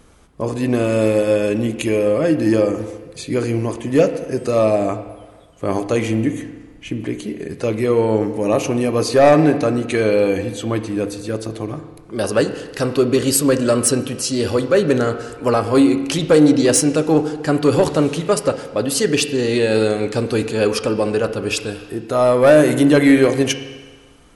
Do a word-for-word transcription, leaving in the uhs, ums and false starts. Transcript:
Ordin uh, nik uh, ideia zigarri unu hartu diat, eta hortaik jinduk, simpleki, eta geho, voilà, sonia bazian, eta nik uh, hitzu maiti idatzitiat zatola. Beaz bai, kantoe berri zumaiti lan zentutzie hoi bai, bena, voilà, hoi klipain idia zentako kantoe hortan klipazta, ba duzie beste uh, kantoik Euskal Bandera eta beste. Eta, bai, egin diagi ordin